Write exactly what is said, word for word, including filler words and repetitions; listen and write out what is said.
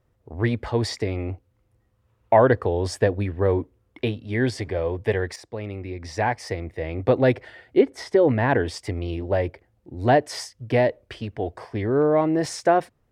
reposting articles that we wrote eight years ago that are explaining the exact same thing. But like, it still matters to me. Like, let's get people clearer on this stuff.